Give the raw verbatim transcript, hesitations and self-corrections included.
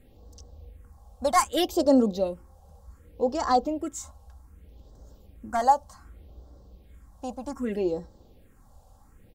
बेटा एक सेकंड रुक जाओ। ओके, आई थिंक कुछ गलत पीपीटी खुल गई है।